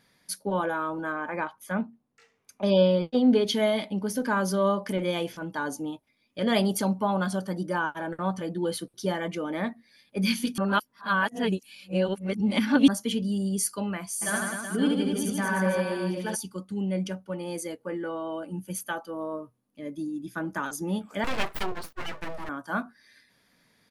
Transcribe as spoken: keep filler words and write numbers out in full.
scuola una ragazza, e invece in questo caso crede ai fantasmi. E allora inizia un po' una sorta di gara, no, tra i due su chi ha ragione, ed effettivamente una specie di scommessa. Lui deve visitare il classico tunnel giapponese, quello infestato eh, di, di fantasmi, e la ragazza è una storia appassionata.